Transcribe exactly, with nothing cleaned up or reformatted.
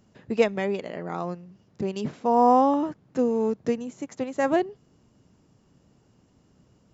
we get married at around twenty four to twenty six twenty seven